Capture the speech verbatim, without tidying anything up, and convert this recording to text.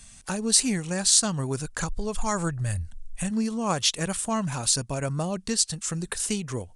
I was here last summer with a couple of Harvard men, and we lodged at a farmhouse about a mile distant from the cathedral.